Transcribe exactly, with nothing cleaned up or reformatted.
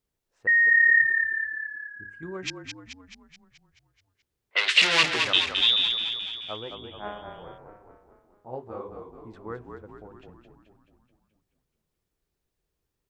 If you were, if you want to jump, I'll let you have him. Although he's worth a fortune.